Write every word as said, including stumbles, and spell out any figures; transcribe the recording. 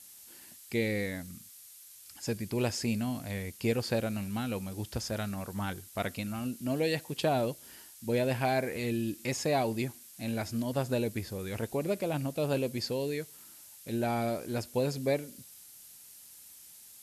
que se titula así, ¿no? Eh, Quiero ser anormal o Me gusta ser anormal. Para quien no, no lo haya escuchado, voy a dejar el, ese audio en las notas del episodio. Recuerda que las notas del episodio la, las puedes ver